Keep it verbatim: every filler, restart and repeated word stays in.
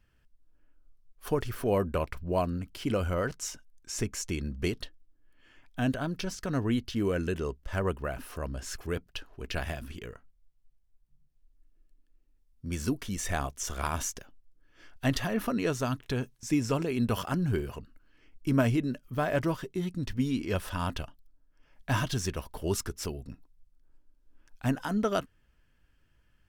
forty-four point one kilohertz, sixteen bit, and I'm just going to read you a little paragraph from a script which I have here. Mizukis Herz raste. Ein Teil von ihr sagte, sie solle ihn doch anhören. Immerhin war er doch irgendwie ihr Vater. Er hatte sie doch großgezogen. Ein anderer